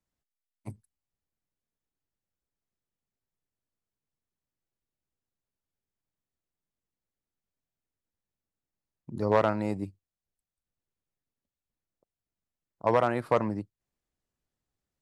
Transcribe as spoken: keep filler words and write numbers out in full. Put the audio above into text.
دي عبارة عن ايه دي؟ عبارة عن ايه فارم دي؟